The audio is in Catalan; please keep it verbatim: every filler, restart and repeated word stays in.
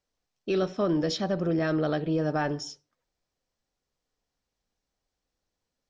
I la font deixà de brollar amb l'alegria d'abans.